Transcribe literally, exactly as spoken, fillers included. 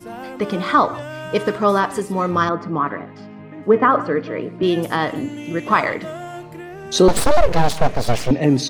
that can help if the prolapse is more mild to moderate, without surgery being uh, required. So the fluid gas deposition and